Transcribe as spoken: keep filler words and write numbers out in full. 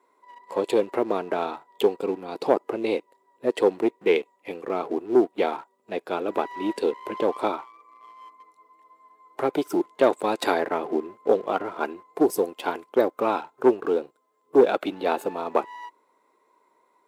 ขอเชิญพระมารดาจงกรุณาทอดพระเนตรและชมฤทธิเดชแห่งราหุลลูกยาในกาลบัดนี้เถิดพระเจ้าข้าพระภิกษุเจ้าฟ้าชายราหุลองค์อรหันต์ผู้ทรงฌานแกล้วกล้ารุ่งเรืองด้วยอภิญญาสมาบัติ